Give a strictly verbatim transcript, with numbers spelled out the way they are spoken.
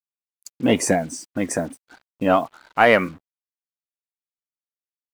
Makes sense. Makes sense. You know, I am